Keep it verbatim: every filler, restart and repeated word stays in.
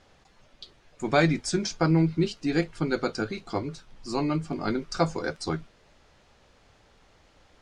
Wobei die Zündspannung nicht direkt von der Batterie kommt, sondern von einem Trafo erzeugt.